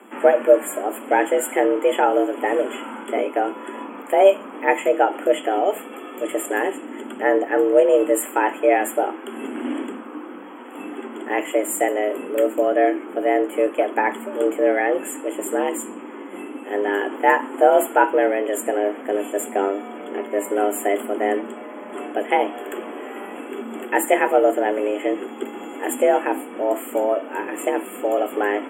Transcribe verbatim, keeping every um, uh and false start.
Bright Ghost of branches can dish out a lot of damage. There you go. They actually got pushed off, which is nice, and I'm winning this fight here as well. I actually send a move order for them to get back into the ranks, which is nice. And uh, that those Buckman Rangers gonna gonna just go. Like there's no save for them. But hey, I still have a lot of ammunition. I still have all four. I still have four of my